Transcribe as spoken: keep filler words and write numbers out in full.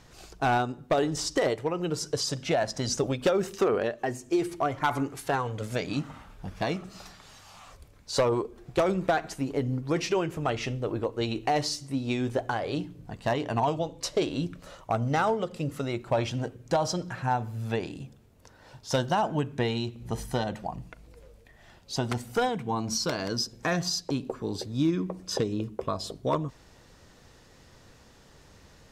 Um, but instead, what I'm going to suggest is that we go through it as if I haven't found V, okay? So going back to the original information that we've got the S, the U, the A, okay, and I want T, I'm now looking for the equation that doesn't have V. So that would be the third one. So the third one says S equals U T plus one.